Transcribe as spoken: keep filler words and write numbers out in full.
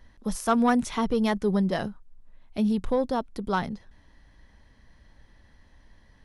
was someone tapping at the window, and he pulled up the blind.